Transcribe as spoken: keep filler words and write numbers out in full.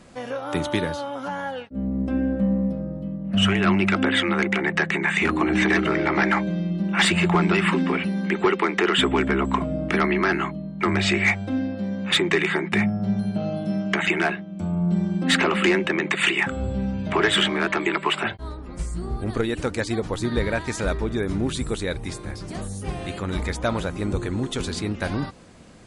Te inspiras. Soy la única persona del planeta que nació con el cerebro en la mano. Así que cuando hay fútbol, mi cuerpo entero se vuelve loco, pero mi mano no me sigue. Es inteligente, racional, escalofriantemente fría. Por eso se me da tan bien apostar. Un proyecto que ha sido posible gracias al apoyo de músicos y artistas, y con el que estamos haciendo que muchos se sientan un